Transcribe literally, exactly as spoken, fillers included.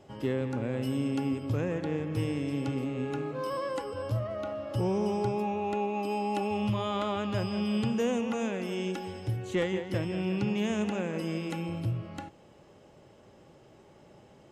यमयी परमे ओम आनंदमयी चैतन्यमयी